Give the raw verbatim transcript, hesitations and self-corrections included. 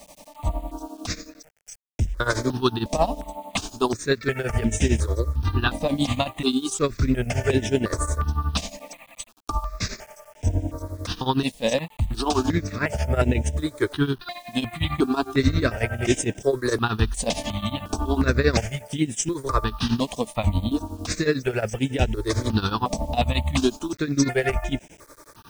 Un nouveau départ. Dans cette neuvième saison, la famille Mattei s'offre une nouvelle jeunesse. En effet, Jean-Luc Reichmann explique que, depuis que Mattei a réglé ses problèmes avec sa fille, on avait envie qu'il s'ouvre avec une autre famille, celle de la brigade des mineurs, avec une toute nouvelle équipe.